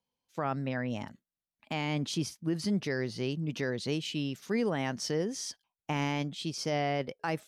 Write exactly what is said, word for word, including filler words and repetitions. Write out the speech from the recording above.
from Marianne. And she lives in Jersey, New Jersey. She freelances. And she said, I